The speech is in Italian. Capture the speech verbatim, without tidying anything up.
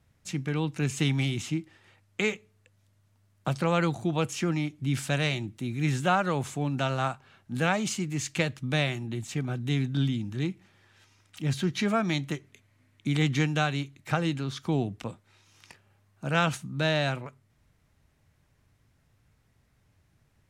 per oltre sei mesi e a trovare occupazioni differenti. Chris Darrow fonda la Dry City Scat Band insieme a David Lindley e successivamente i leggendari Kaleidoscope. Ralph Baer